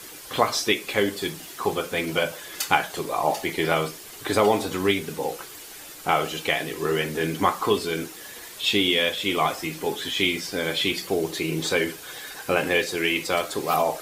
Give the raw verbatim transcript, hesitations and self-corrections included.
plastic coated cover thing, but I took that off because I was because I wanted to read the book. I was just getting it ruined, and my cousin, she uh, she likes these books, so she's uh, she's fourteen, so I lent her to read, so I took that off.